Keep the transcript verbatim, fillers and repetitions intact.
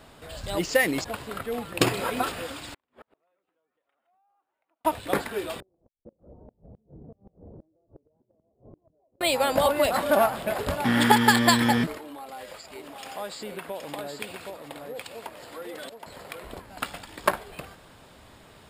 He's saying he's fucking Georgia. Me, run more quick. I see the bottom, I see the bottom, mate.